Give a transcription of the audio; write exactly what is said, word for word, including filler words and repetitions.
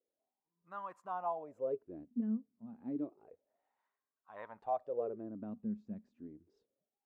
No, it's not always like that. No? Well, I don't... I, I haven't talked to a lot of men about their sex dreams.